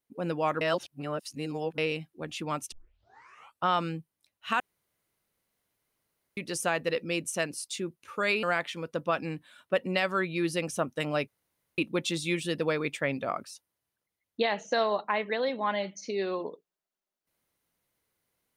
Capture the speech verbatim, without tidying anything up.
when the water fails, she lifts the away when she wants to. Um, how do you decide that it made sense to pray interaction with the button, but never using something like, which is usually the way we train dogs? Yeah, so I really wanted to